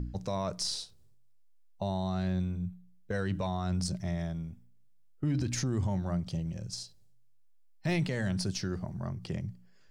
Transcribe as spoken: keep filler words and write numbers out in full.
thoughts on Barry Bonds and who the true home run king is. Hank Aaron's a true home run king.